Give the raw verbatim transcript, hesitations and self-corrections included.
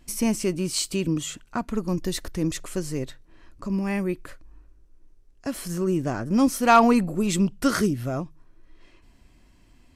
Na essência de existirmos, há perguntas que temos que fazer, como Eric. A fidelidade não será um egoísmo terrível?